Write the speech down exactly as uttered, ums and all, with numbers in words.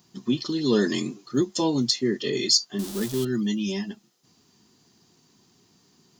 weekly learning, group volunteer days, and regular Minianim.